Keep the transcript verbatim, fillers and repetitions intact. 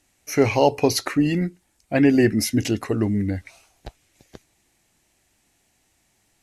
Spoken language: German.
Für Harper's Queen eine Lebensmittelkolumne.